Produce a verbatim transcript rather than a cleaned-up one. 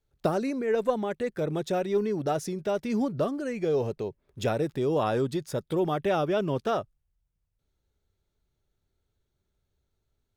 તાલીમ મેળવવા માટે કર્મચારીઓની ઉદાસીનતાથી હું દંગ રહી ગયો હતો જ્યારે તેઓ આયોજિત સત્રો માટે આવ્યા નહોતા.